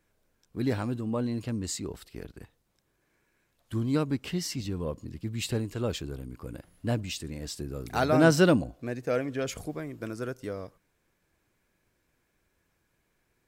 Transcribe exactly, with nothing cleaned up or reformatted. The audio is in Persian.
ولی همه دنبال اینه که مسی افت کرده. دنیا به کسی جواب میده که بیشترین تلاشو داره میکنه، نه بیشترین استعداد داره. به نظر ما مهدی طارمی جاش خوبه به نظرت یا